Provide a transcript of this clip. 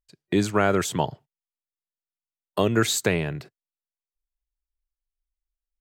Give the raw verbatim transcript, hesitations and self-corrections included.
is rather small. Understand